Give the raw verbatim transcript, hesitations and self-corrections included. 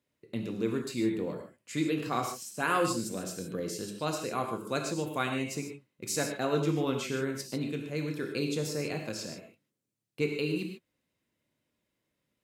and delivered to your door. Treatment costs thousands less than braces, plus they offer flexible financing, accept eligible insurance, and you can pay with your H S A F S A. Get eighty